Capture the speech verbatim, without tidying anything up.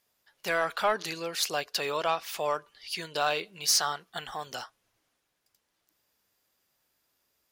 There are car dealers like Toyota, Ford, Hyundai, Nissan and Honda.